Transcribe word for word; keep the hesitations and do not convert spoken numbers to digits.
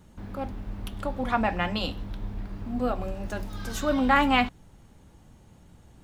ก็ก็กูทำแบบนั้นนี่เบื่อมึงจะจะช่วยมึงได้ไง